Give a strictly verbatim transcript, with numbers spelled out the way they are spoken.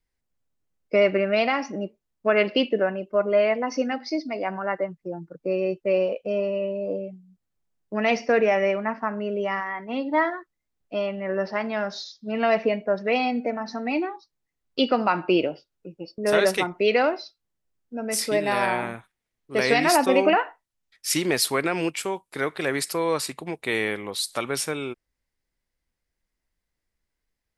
que de primeras, ni por el título ni por leer la sinopsis, me llamó la atención, porque dice eh, una historia de una familia negra en los años mil novecientos veinte más o menos, y con vampiros. Dices, lo de ¿Sabes los qué? vampiros no me Sí, suena. la, ¿Te la he suena la visto. película? Sí, me suena mucho. Creo que la he visto así como que los, tal vez el